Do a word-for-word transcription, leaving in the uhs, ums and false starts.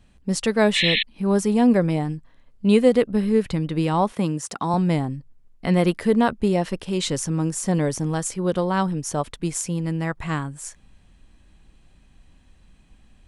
Mister Groshut, who was a younger man, knew that it behooved him to be all things to all men, and that he could not be efficacious among sinners unless he would allow himself to be seen in their paths.